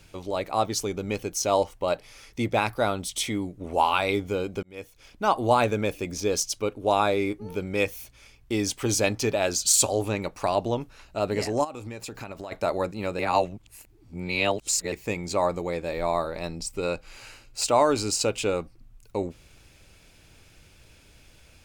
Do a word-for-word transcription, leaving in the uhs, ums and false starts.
of like obviously the myth itself, but the background to why the, the myth, not why the myth exists, but why the myth is presented as solving a problem. Uh, because yeah. a lot of myths are kind of like that, where, you know, they all nail things are the way they are. And the stars is such a, a